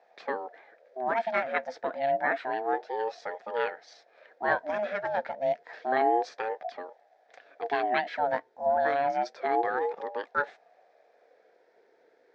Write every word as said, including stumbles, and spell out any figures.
Cool. What if you don't have the spot healing brush or you want to use something else? Well, then have a look at the clone stamp tool. Again, make sure that all layers is turned on, it'll be off